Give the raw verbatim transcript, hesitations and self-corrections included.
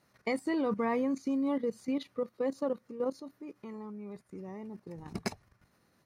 Es el O'Brien Senior Research Professor of Philosophy en la Universidad de Notre Dame.